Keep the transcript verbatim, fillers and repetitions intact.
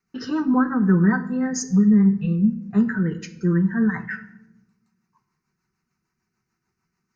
became one of the wealthiest women in Anchorage during her life.